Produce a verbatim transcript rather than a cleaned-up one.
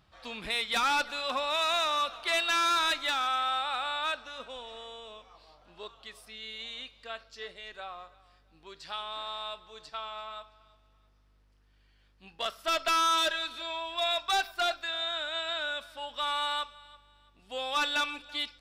तुम्हें याद हो कि ना याद हो, वो किसी का चेहरा बुझा बुझा, बसदार ज़ू बसद फुगा, वो अलम की